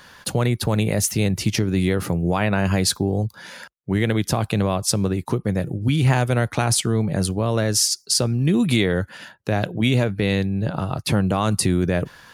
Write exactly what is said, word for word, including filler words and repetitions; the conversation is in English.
twenty twenty S T N Teacher of the Year from Waianae High School. We're going to be talking about some of the equipment that we have in our classroom, as well as some new gear that we have been uh, turned on to that